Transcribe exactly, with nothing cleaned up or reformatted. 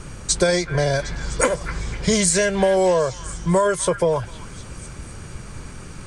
Statement. He's in more merciful